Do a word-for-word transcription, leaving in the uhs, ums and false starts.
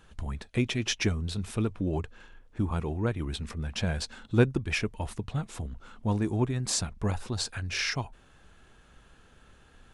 H H Jones and Philip Ward, who had already risen from their chairs, led the bishop off the platform, while the audience sat breathless and shocked.